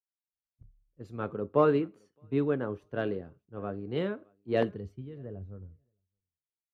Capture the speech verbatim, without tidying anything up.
Els macropòdids viuen a Austràlia, Nova Guinea i altres illes de la zona.